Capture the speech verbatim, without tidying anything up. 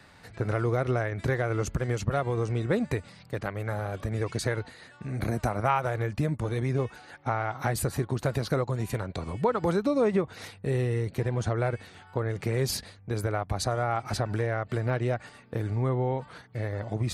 tendrá lugar la entrega de los premios Bravo dos mil veinte, que también ha tenido que ser retardada en el tiempo debido a, a estas circunstancias que lo condicionan todo. Bueno, pues de todo ello eh, queremos hablar con el que es, desde la pasada asamblea plenaria, el nuevo eh, obispo